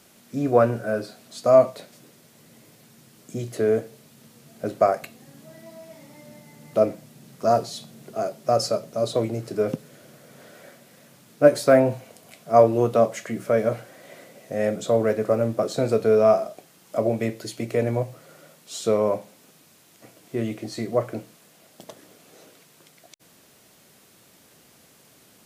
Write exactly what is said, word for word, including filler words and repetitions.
E one is start, E two is back. Done. That's uh, that's it. That's all you need to do. Next thing, I'll load up Street Fighter. Um, it's already running, but as soon as I do that, I won't be able to speak anymore. So here you can see it working.